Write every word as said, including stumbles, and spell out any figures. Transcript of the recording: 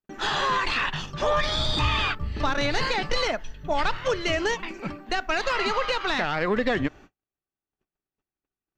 പറയണ കേട്ടില്ലേ? പൊടപ്പുല്ലേന്ന് എപ്പോഴാ തുടങ്ങിയ കുട്ടിയപ്പോഴേ? ചായ കൂടി കഴിഞ്ഞു.